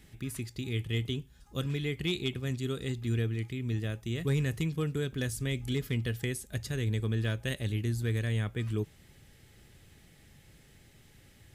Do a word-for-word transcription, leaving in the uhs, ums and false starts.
P sixty eight rating और military eight one zero H durability मिल जाती है। वहीं नथिंग फोन ट्वेल्व प्लस में ग्लिफ इंटरफेस अच्छा देखने को मिल जाता है, एलईडीज वगैरह यहाँ पे ग्लो